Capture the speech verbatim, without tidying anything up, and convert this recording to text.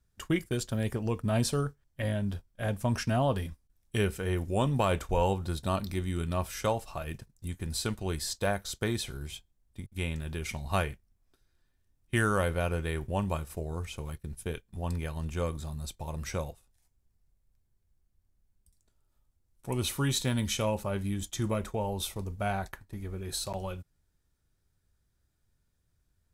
tweak this to make it look nicer and add functionality. If a one by twelve does not give you enough shelf height, you can simply stack spacers to gain additional height. Here I've added a one by four so I can fit one gallon jugs on this bottom shelf. For this freestanding shelf, I've used two by twelves for the back to give it a solid